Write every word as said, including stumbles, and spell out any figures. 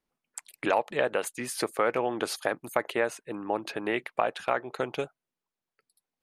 Glaubt er, dass dies zur Förderung des Fremdenverkehrs in Montenegbeitragen könnte?